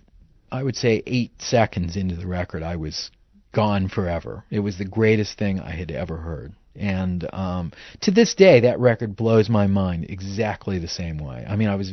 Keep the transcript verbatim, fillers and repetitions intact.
I would say eight seconds into the record, I was gone forever. It was the greatest thing I had ever heard. And um, to this day, that record blows my mind exactly the same way. I mean, I was